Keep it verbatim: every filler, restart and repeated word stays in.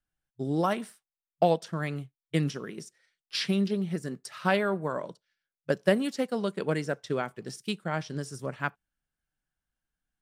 life-altering injuries, changing his entire world. But then you take a look at what he's up to after the ski crash, and this is what happened.